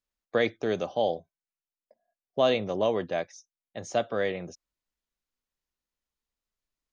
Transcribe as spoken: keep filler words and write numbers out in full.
break through the hull, flooding the lower decks and separating the